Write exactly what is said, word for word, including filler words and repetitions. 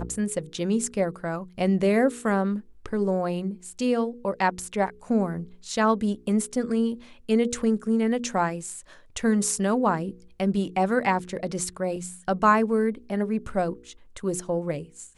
absence of Jimmy Scarecrow, and therefrom purloin, steal, or abstract corn, shall be instantly, in a twinkling and a trice, turn snow white, and be ever after a disgrace, a byword, and a reproach to his whole race.